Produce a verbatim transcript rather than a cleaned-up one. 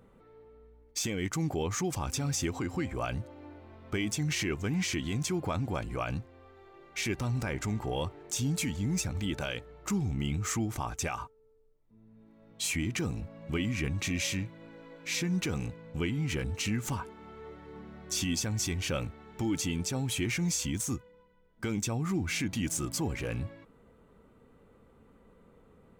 现为中国书法家协会会员，北京市文史研究馆馆员，是当代中国极具影响力的著名书法家。学正为人之师，身正为人之范。启湘先生不仅教学生习字，更教入室弟子做人。